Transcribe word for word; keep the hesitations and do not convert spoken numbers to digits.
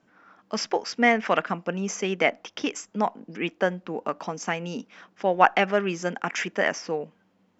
a spokesman for the company said that tickets not returned to a consignee for whatever reason are treated as sold